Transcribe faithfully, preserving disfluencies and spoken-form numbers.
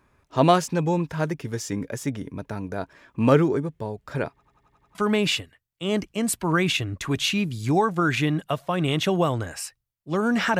ꯍꯃꯥꯁꯅ ꯕꯣꯝ ꯊꯥꯗꯈꯤꯕꯁꯤꯡ ꯑꯁꯤꯒꯤ ꯃꯇꯥꯡꯗ ꯃꯔꯨꯑꯣꯏꯕ ꯄꯥꯎ ꯈꯔ information and inspiration to achieve your version of financial wellness. Learn how to